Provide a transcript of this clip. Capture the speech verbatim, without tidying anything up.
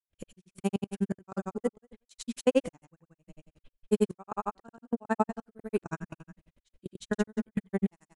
Anything that God would she take that way. It brought a wild grapevine. She turned her neck.